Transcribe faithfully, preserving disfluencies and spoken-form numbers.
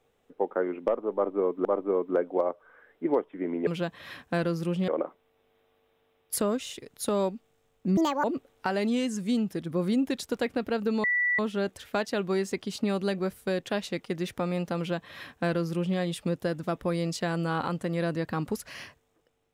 Epoka już bardzo, bardzo, odle- bardzo odległa i właściwie miniona. Że rozróżnia coś, co minęło, ale nie jest vintage, bo vintage to tak naprawdę może trwać albo jest jakieś nieodległe w czasie. Kiedyś pamiętam, że rozróżnialiśmy te dwa pojęcia na antenie Radia Campus.